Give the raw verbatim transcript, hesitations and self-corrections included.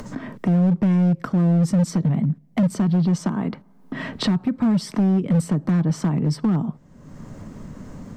the Old Bay, cloves, and cinnamon, and set it aside. Chop your parsley and set that aside as well.